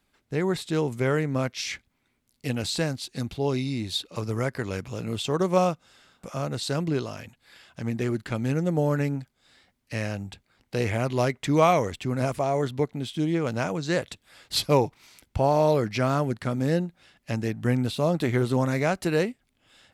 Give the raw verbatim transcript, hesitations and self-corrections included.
they were still very much, in a sense, employees of the record label. And it was sort of a an assembly line. I mean, they would come in in the morning, and they had like two hours, two and a half hours booked in the studio, and that was it. So Paul or John would come in, and they'd bring the song to, here's the one I got today.